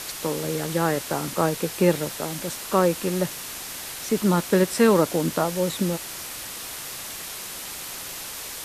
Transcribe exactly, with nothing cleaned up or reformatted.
ja jaetaan kaikki, kerrotaan tästä kaikille. Sitten mä ajattelin, että seurakuntaa voisi myös